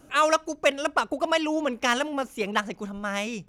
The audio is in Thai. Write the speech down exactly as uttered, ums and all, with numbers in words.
เอาแล้วกูเป็นหรือเปล่ากูก็ไม่รู้เหมือนกันแล้วมึงมาเสียงดังใส่กูทำไม